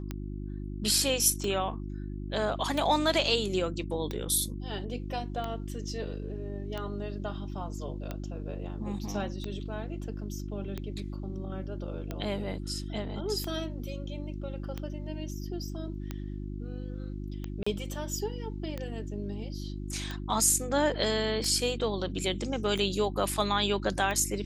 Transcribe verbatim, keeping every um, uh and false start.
bir şey istiyor. Ee, hani onları eğiliyor gibi oluyorsun. He, dikkat dağıtıcı e, yanları daha fazla oluyor tabii. Yani bu sadece çocuklar değil, takım sporları gibi konularda da öyle oluyor. Evet, evet. Ama sen dinginlik, böyle kafa dinleme istiyorsan meditasyon yapmayı denedin mi hiç? Aslında e, şey de olabilir değil mi? Böyle yoga falan, yoga dersleri